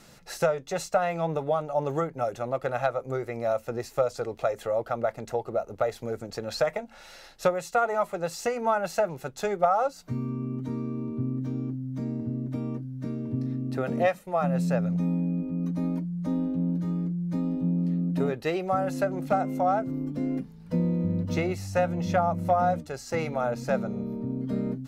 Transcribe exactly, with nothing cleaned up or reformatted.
So just staying on the one on the root note, I'm not going to have it moving uh, for this first little playthrough. I'll come back and talk about the bass movements in a second. So we're starting off with a C minor seven for two bars, to an F minor seven, to a D minor seven flat five, G seven sharp five to C minor seven.